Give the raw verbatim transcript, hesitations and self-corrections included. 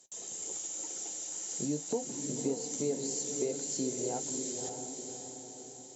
ютуб бесперспективняк.